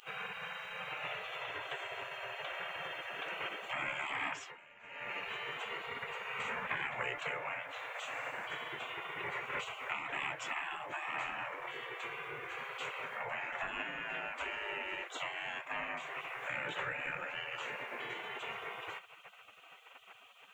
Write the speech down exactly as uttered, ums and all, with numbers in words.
There's really